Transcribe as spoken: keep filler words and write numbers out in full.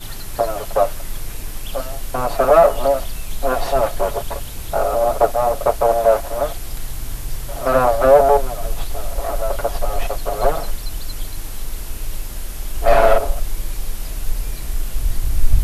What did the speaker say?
tanıdıklar. Mesela bu nefsi yapıyorduk. Kadın kapalı dertinin biraz daha bulmuyor işte alakasını bir şekilde.